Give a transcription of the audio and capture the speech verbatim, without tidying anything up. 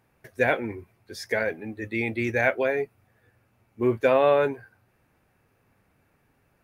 that and just got into D and D that way. Moved on.